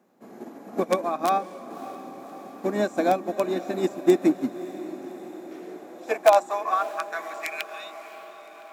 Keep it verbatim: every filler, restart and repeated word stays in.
wuxuu ahaa kun iyo sagaal boqol iyo shan iyo siddeetankii shirkaasoo aan xataa wasiirada